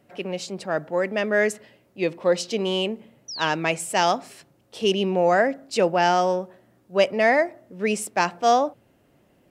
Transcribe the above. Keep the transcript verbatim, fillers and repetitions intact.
Recognition to our board members. You, of course, Janine, uh, myself, Katie Moore, Joelle Whitner, Reese Bethel,